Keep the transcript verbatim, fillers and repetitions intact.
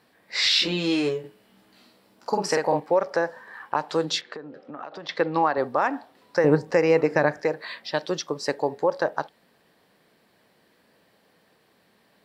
și cum se comportă atunci când, atunci când nu are bani, tărie de caracter, și atunci cum se comportă